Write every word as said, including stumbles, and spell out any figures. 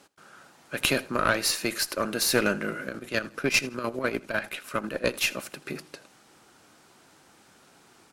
I kept my eyes fixed on the cylinder and began pushing my way back from the edge of the pit.